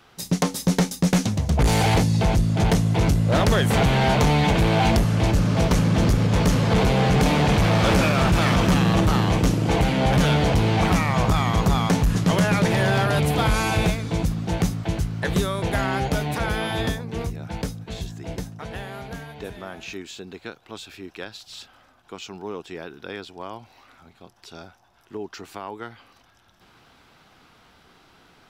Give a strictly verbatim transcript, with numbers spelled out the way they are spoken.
Vamos. Well, here it's fine if you got the time. Yeah, this is the Dead Man Shoe Syndicate plus a few guests. Got some royalty out today as well. I got uh, Lord Trafalgar.